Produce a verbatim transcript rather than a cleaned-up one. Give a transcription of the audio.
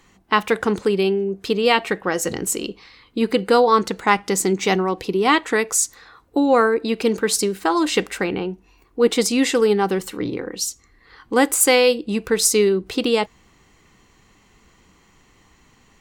After completing pediatric residency, you could go on to practice in general pediatrics, or you can pursue fellowship training, which is usually another three years. Let's say you pursue pediatric